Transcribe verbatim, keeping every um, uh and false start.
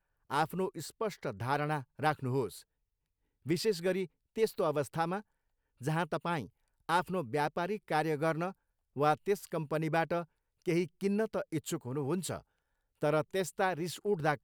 आफ्नो स्पष्ट धारणा राख्नुहोस्, विशेष गरी त्यस्तो अवस्थामा जहाँ तपाईँ आफ्नो व्यापारिक कार्य गर्न वा त्यस कम्पनीबाट केही किन्न त इच्छुक हुनुहुन्छ तर त्यस्ता रिसउठ्दा